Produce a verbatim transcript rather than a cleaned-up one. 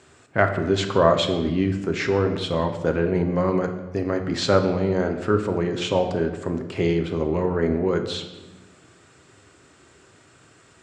After this crossing, the youth assured himself that at any moment they might be suddenly and fearfully assaulted from the caves of the lowering woods.